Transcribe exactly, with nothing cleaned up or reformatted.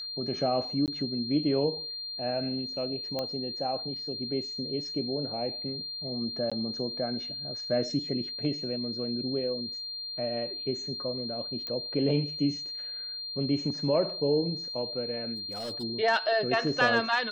oder schaue auf YouTube ein Video, ähm, sage ich mal, sind jetzt auch nicht so die besten Essgewohnheiten und äh, man sollte eigentlich, es wäre sicherlich besser, wenn man so in Ruhe und äh, essen kann und auch nicht abgelenkt ist von diesen Smartphones, aber ähm, ja, du... Ja, äh, ganz deiner halt. Meinung.